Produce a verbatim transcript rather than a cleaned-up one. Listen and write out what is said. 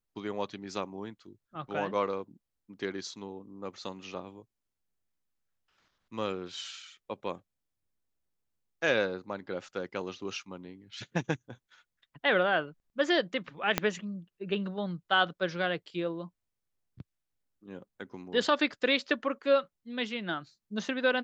podiam otimizar muito. Okay. Vão agora meter isso no, na versão de Java. Mas, opa, é, Minecraft é aquelas duas semaninhas. É verdade. Mas é tipo, às vezes ganho vontade para jogar aquilo. Yeah, é como... Eu só fico triste porque, imagina, no servidor